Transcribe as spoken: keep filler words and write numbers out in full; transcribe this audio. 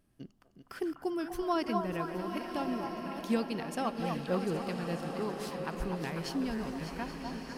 큰 꿈을 품어야 된다라고 했던 기억이 나서 여기 올 때마다 저도 앞으로 나의 십 년은 어떨까?